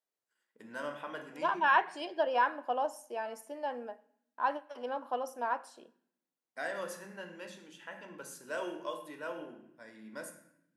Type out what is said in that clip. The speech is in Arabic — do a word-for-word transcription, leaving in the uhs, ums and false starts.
انما محمد لا ما هنيدي. عادش يقدر يا عم، خلاص يعني السنة الم... عادل إمام خلاص ما عادش. ايوه سنا ماشي مش حاكم، بس لو قصدي لو هيمثل